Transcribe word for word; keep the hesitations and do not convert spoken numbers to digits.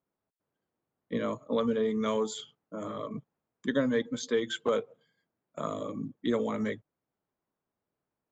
you know, eliminating those. Um, you're going to make mistakes, but um, you don't want to make